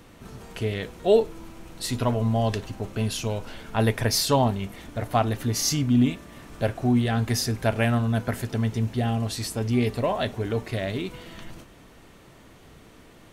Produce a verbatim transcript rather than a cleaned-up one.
che o si trova un modo, tipo penso alle cressoni, per farle flessibili, per cui anche se il terreno non è perfettamente in piano si sta dietro, e quello ok.